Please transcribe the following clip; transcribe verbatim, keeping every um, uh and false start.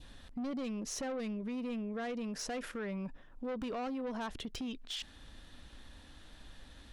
Knitting, sewing, reading, writing, ciphering will be all you will have to teach.